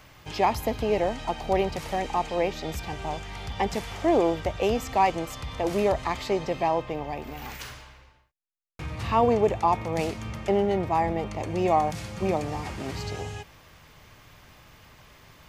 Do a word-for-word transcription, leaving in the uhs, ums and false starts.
adjust the theatre according to current operations tempo, and to prove the A C E guidance that we are actually developing right now. How we would operate in an environment that we are, we are not used to.